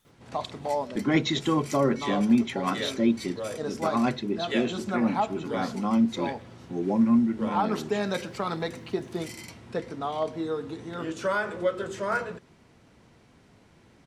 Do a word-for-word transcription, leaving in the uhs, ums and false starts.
The greatest authority on meteorites stated that the height of its first appearance was about ninety or one hundred miles. I understand that you're trying to make a kid think, take the knob here and get here. You're trying to, what they're trying to do.